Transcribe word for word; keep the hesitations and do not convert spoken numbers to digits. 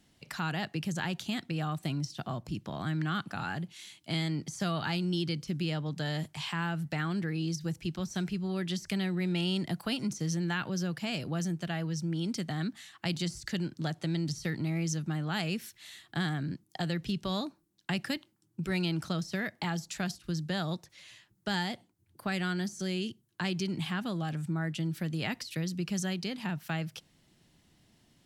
caught up because I can't be all things to all people. I'm not God. And so I needed to be able to have boundaries with people. Some people were just going to remain acquaintances, and that was okay. It wasn't that I was mean to them. I just couldn't let them into certain areas of my life. Um, other people I could bring in closer as trust was built. But quite honestly, I didn't have a lot of margin for the extras because I did have five kids.